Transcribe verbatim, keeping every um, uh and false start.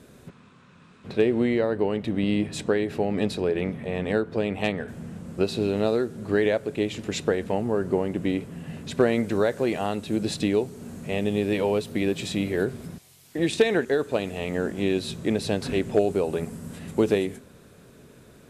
Today we are going to be spray foam insulating an airplane hangar. This is another great application for spray foam. We're going to be spraying directly onto the steel and into the O S B that you see here. Your standard airplane hangar is, in a sense, a pole building with a